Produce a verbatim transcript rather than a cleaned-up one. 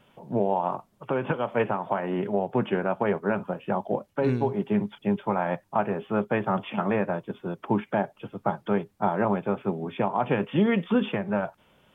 我对这个非常怀疑，我不觉得会有任何效果。Facebook 已经已经出来，而且是非常强烈的就是 push back， 就是反对啊、呃，认为这是无效。而且基于之前的